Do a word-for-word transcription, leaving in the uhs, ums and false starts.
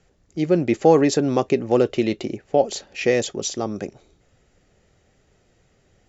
Even before recent market volatility, Ford's shares were slumping.